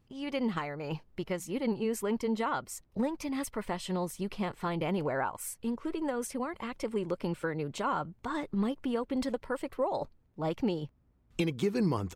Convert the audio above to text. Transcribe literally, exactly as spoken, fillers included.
You didn't hire me because you didn't use LinkedIn Jobs. LinkedIn has professionals you can't find anywhere else, including those who aren't actively looking for a new job, but might be open to the perfect role, like me. In a given month,